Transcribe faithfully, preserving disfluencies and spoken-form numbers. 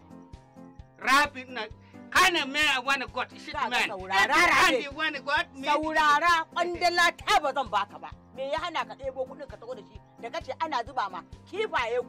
Rabi na kana me I want got shit man. Saurara wani got me. Saurara kwandala ta ba zan baka ba. Me ya hana ka ɗebo kuɗin ka tago da shi da kace ana zuba ma kifaye